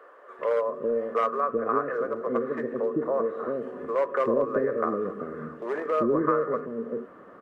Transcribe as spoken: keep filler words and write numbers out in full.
oo laablaabka ah in laga baqo si toos loo galo oo la yaqaan weliba waxaan